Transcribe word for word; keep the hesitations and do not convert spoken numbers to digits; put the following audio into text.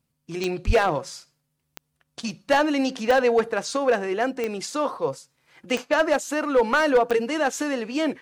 y limpiaos. Quitad la iniquidad de vuestras obras de delante de mis ojos. Dejad de hacer lo malo, aprended a hacer el bien,